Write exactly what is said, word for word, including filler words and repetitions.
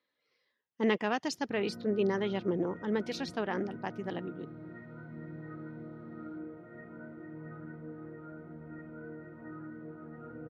En acabat està previst un dinar de germanor al mateix restaurant del pati de la biblioteca.